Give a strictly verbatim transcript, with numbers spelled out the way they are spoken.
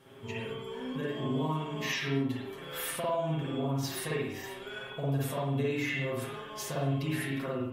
that one should found one's faith on the foundation of scientific